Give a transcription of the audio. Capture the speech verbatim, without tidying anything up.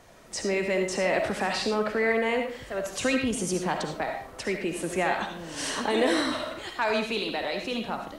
to move into a professional career now. So it's three pieces you've had to prepare? Three pieces, yeah. Mm. I know. How are you feeling about it? Are you feeling confident?